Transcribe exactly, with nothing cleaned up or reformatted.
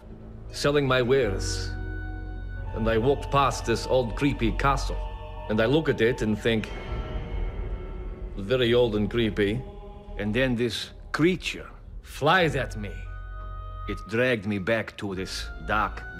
selling my wares. And I walked past this old creepy castle. And I look at it and think, very old and creepy. And then this creature flies at me. It dragged me back to this dark